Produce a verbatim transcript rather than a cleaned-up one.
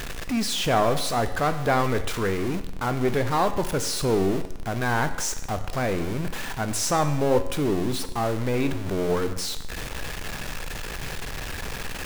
These shelves are cut down a tree, and with the help of a saw, an axe, a plane, and some more tools are made boards.